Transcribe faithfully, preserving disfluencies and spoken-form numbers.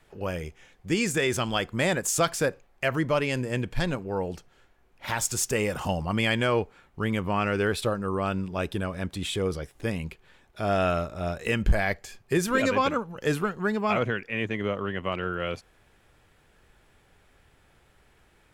way. These days, I'm like, man, it sucks that everybody in the independent world has to stay at home. I mean, I know Ring of Honor, they're starting to run like, you know, empty shows, I think. Uh, uh, Impact. Is Ring yeah, of Honor? Been, is Ring of Honor? I haven't heard anything about Ring of Honor uh,